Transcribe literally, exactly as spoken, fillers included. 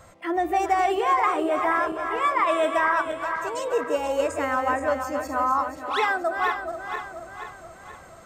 它们飞得越来越高，越来越高。晶晶姐姐也想要玩热气球，这样的话。